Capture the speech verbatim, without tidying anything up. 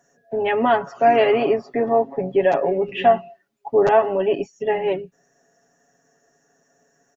inyamaswa yari izwiho kugira ubucakura muri Isiraheli